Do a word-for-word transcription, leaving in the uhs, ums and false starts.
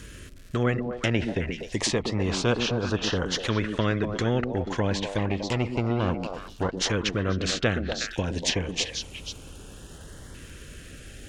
Nor in anything, except in the assertion of the Church, can we find that God or Christ founded anything like what churchmen understand by the Church.